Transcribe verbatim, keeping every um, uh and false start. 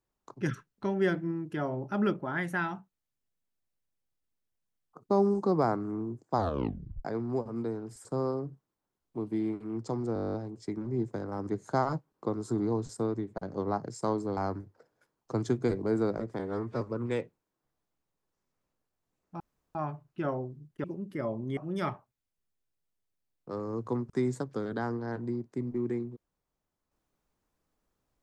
Kiểu công việc kiểu áp lực quá hay sao? Không, cơ bản phải lại muộn để sơ, bởi vì trong giờ hành chính thì phải làm việc khác, còn xử lý hồ sơ thì phải ở lại sau giờ làm. Còn chưa kể bây giờ anh phải đang tập văn nghệ. Ờ, kiểu kiểu cũng kiểu nhiều nhở. Ở công ty sắp tới đang à, đi team building.